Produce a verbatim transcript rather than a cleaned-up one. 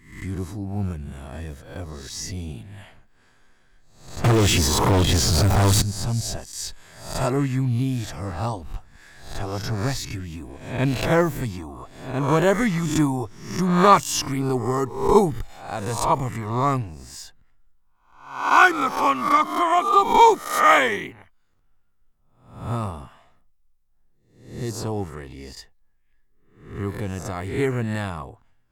beautiful woman I have ever seen. Tell her she's as gorgeous as a thousand sunsets. Tell her you need her help. Tell her to rescue you and care for you. And whatever you do, do not scream the word poop at the top of your lungs. I'm the conductor of the poop train! Ah. It's over, idiot. You're gonna die here and now.